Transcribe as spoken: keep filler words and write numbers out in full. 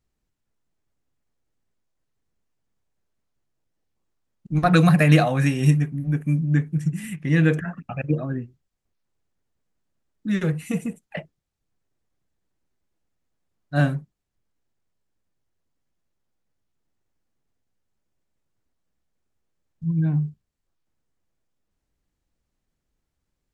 Mà đừng mang tài liệu gì được được được kiểu như được tham khảo tài liệu gì. Ui giời. Ờ. Ừ.